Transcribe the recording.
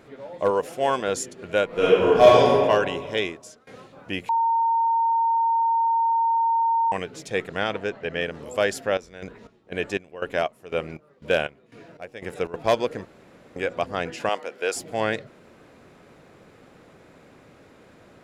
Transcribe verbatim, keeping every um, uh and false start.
a reformist that the Republican Party hates because they wanted to take him out of it. They made him a vice president, and it didn't work out for them then. I think if the Republican get behind Trump at this point,